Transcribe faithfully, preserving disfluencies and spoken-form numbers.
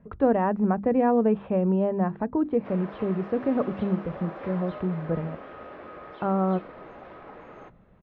doktorát z materiálovej chémie na Fakulte chemičnej Vysokého učení technického tu v Brne. Uh,